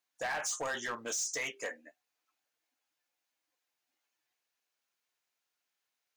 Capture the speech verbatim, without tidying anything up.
That's where you're mistaken.